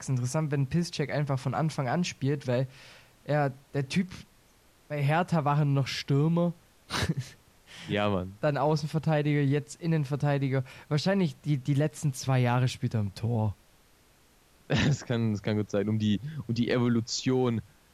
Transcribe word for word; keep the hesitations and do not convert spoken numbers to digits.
ist interessant, wenn Piszczek einfach von Anfang an spielt, weil er, der Typ bei Hertha waren noch Stürmer. Ja, Mann. Dann Außenverteidiger, jetzt Innenverteidiger. Wahrscheinlich die, die letzten zwei Jahre spielt er im Tor. Das kann, das kann gut sein, um die, um die Evolution